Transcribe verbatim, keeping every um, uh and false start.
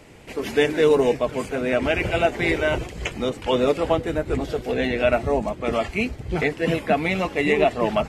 Desde Europa, porque de América Latina nos, o de otro continente no se podía llegar a Roma, pero aquí este es el camino que llega a Roma.